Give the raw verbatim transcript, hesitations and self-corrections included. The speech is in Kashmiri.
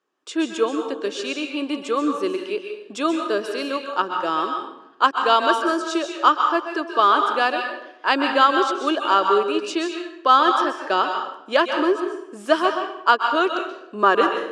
چھُ جۆم تہٕ کٔشیٖرِ ہٕنٛدِ جۆم ضِلعہٕ کہِ جۆم تحصیٖلُک اکھ گام۔ اَتھ گامَس منٛز چھِ اکھ ہتھ تہٕ پانٛژ گَرٕ۔ اَمہِ گامٕچ کُل آبٲدی چھِ پانٛژ ہتھ کاہ یَتھ منٛز زٕ ہتھ اکہٲٹھ مرد